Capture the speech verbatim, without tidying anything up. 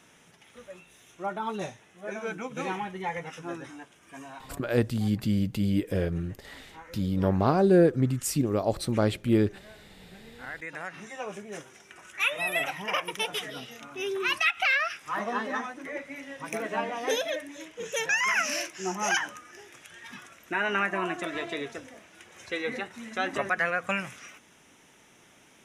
Die, die, die, ähm, die normale Medizin oder auch zum Beispiel